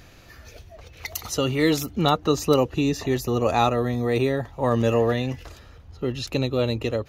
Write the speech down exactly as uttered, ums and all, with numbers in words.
So here's not this little piece, here's the little outer ring right here, or a middle ring. So we're just gonna go ahead and get our